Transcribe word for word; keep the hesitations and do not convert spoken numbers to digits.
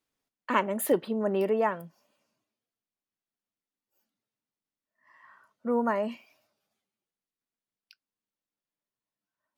อ่านหนังสือพิมพ์วันนี้หรือยัง? รู้ไหม?